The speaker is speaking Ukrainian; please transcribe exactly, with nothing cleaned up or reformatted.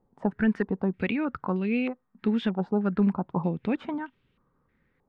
Це, в принципі, той період, коли дуже важлива думка твого оточення.